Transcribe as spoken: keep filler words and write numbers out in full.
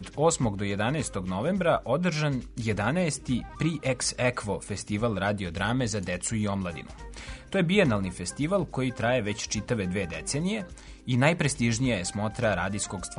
osmog do jedanaestog novembra održan jedanaesti Pre-Ex Equo festival radiodrame za decu i omladinu. To je bijenalni festival koji traje već čitave dve decenije i najprestižnija je smotra radijskog stvaralaštva